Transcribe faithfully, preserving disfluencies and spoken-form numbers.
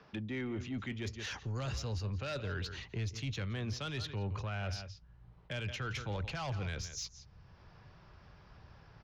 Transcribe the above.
to do if you could just rustle some feathers is teach a men's Sunday school class at a church full of Calvinists.